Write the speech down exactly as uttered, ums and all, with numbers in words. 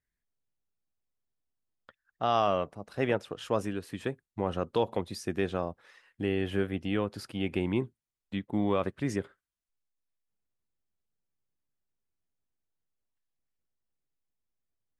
Ah, t'as très bien cho- choisi le sujet. Moi, j'adore, comme tu sais déjà, les jeux vidéo, tout ce qui est gaming. Du coup, avec plaisir.